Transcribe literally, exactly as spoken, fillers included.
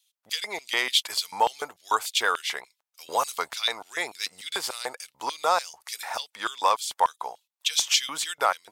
Getting engaged is a moment worth cherishing. A one-of-a-kind ring that you design at Blue Nile can help your love sparkle. Just choose your diamond,